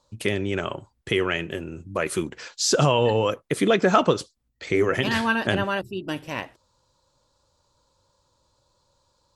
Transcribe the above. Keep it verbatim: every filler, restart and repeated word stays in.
can, you know, pay rent and buy food. So if you'd like to help us pay rent, and I want to, and, and I want to feed my cat.